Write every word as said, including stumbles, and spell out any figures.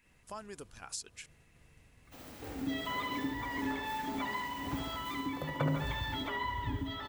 Find me the passage.